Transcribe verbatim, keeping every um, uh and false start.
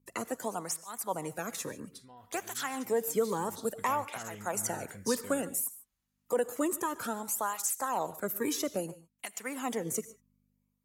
ethical and responsible manufacturing. Get the high-end goods you'll love without a high price tag with Quince. Go to quince dot com slash style for free shipping and three hundred sixty